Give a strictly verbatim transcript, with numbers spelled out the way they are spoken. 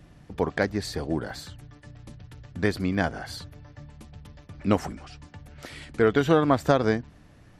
por calles seguras, desminadas. No fuimos. Pero tres horas más tarde,